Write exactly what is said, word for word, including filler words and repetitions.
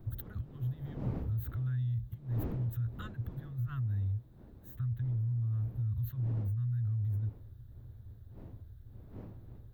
który umożliwił z kolei innej spółce, ale powiązanej z tamtymi dwoma osobom znanego biznesu.